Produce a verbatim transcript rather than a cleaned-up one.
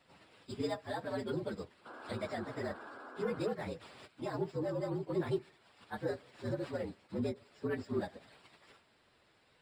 इकडेला फळाप्रमाणे गळून पडतो आणि त्याच्या अंतःकरणात केवळ देवच आहे या अमुक सोम्या गोम्या म्हणून कोणी नाहीच असं सहज स्मरण म्हणजे स्मरण सुरू राहतं.